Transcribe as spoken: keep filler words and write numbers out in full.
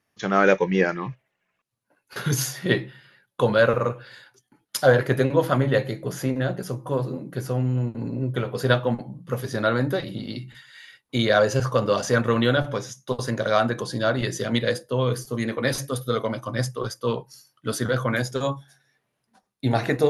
funcionaba la comida, ¿no? Sí, comer. A ver, que tengo familia que cocina, que son, co- que son, que lo cocinan con- profesionalmente y, y a veces cuando hacían reuniones, pues todos se encargaban de cocinar y decían, mira, esto, esto viene con esto, esto te lo comes con esto, esto lo sirves con esto. Y más que todo